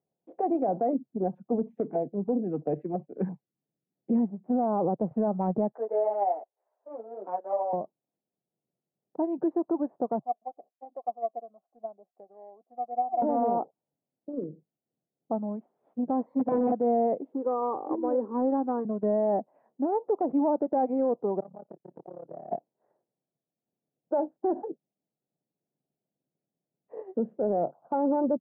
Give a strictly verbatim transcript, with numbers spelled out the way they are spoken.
光が大好きな植物とかご存知だったりします？いや、実は私は真逆で、うんうん、あの、多肉植物とかサボテンとか育てるの好きなんですけど、うちのベランダが、うんうん、あの、東側で日があまり入らないので、なんとか日を当ててあげようと頑張っているところで。そしたら、そしたら半々だっ